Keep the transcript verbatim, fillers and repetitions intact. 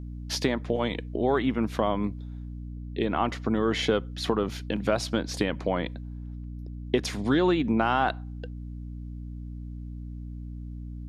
standpoint, or even from an entrepreneurship sort of investment standpoint, it's really not